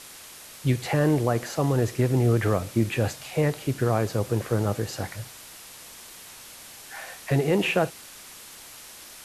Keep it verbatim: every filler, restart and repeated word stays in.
you tend, like someone has given you a drug. You just can't keep your eyes open for another second. And in shut